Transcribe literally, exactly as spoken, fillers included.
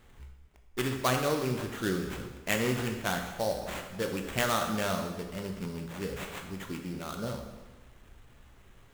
It is by no means a truism, and is in fact false, that we cannot know that anything exists which we do not know.